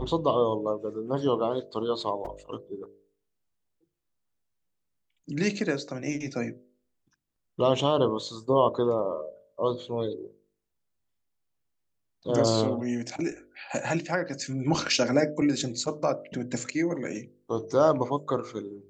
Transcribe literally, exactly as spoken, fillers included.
مصدق ايه والله بجد دماغي وجعاني بطريقه صعبه مش عارف ايه ده. ليه كده يا اسطى؟ من ايه طيب؟ لا مش عارف بس صداع كده اوت في نويز. بس آه وبتحل... هل في حاجه كانت في مخك شغلاك كل ده عشان تصدع من التفكير ولا ايه؟ كنت قاعد بفكر في